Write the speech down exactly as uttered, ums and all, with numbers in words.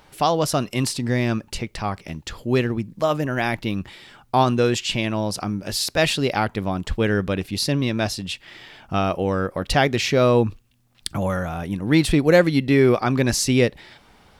Follow us on Instagram, TikTok, and Twitter. We love interacting on those channels. I'm especially active on Twitter, but if you send me a message uh, or or tag the show or uh, you know retweet, whatever you do, I'm going to see it.